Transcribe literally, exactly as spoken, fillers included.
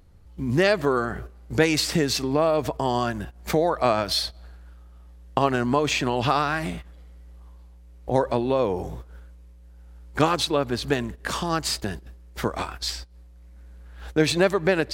never based his love on for us on an emotional high or a low. God's love has been constant for us. There's never been a